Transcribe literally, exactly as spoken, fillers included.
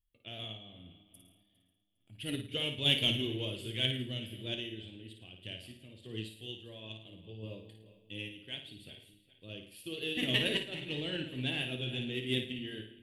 Um, I'm trying to draw a blank on who it was. The guy who runs the Gladiators Unleashed podcast. He's telling a story. He's full draw on a bull elk, and he craps himself. Like, still, you know, there's nothing to learn from that other than maybe empty your